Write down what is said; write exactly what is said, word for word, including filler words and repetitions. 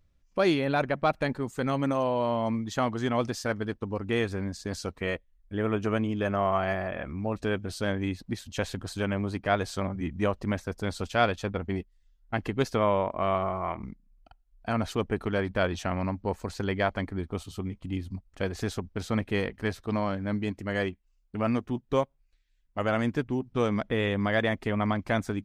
Poi è in larga parte anche un fenomeno, diciamo così, una volta si sarebbe detto borghese, nel senso che a livello giovanile, no, eh, molte delle persone di, di successo in questo genere musicale sono di, di ottima estrazione sociale, eccetera, quindi anche questo uh, è una sua peculiarità, diciamo, un po' forse legata anche al discorso sul nichilismo, cioè nel senso persone che crescono in ambienti magari dove hanno tutto, ma veramente tutto, e, e magari anche una mancanza di